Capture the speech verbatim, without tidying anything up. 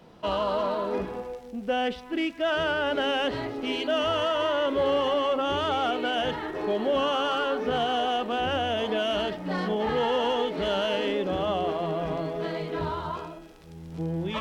Das tricanas enamoradas como as abelhas no roseirão.